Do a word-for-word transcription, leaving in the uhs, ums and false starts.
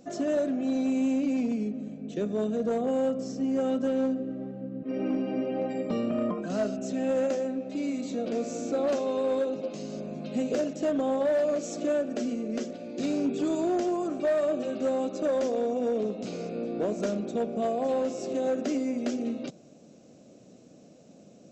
ترمی که واحدات زیاده، هر ترم پیش استاد هی التماس کردی اینجور واحداتو، بازم تو پاس کردی.